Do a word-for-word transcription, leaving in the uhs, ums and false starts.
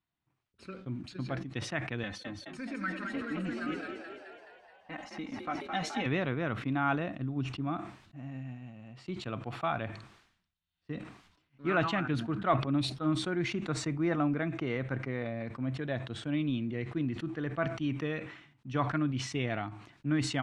Sono, sono partite secche adesso. Sì, sì, manca solo la finale. Eh sì, infatti, eh sì, è vero, è vero, finale, è l'ultima. Eh, sì, ce la può fare. Sì. Io la Champions purtroppo non, sto, non sono riuscito a seguirla un granché perché, come ti ho detto, sono in India e quindi tutte le partite giocano di sera. Noi siamo